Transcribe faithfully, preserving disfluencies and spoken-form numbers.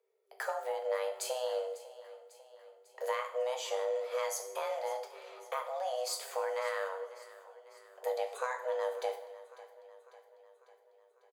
COVID nineteen. That mission has ended, at least for now. The Department of Defense